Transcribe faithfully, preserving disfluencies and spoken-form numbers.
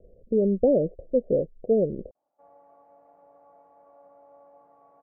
The embarrassed fisher grinned.